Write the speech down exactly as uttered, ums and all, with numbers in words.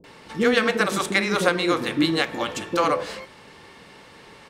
Y obviamente a nuestros queridos amigos de Viña Concha y Toro,